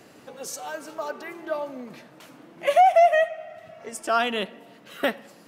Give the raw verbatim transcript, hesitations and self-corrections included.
The size of our ding-dong. It's tiny.